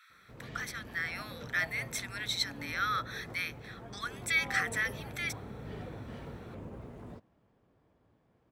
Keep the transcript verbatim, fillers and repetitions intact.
행복하셨나요? 라는 질문을 주셨네요. 네, 언제 가장 힘들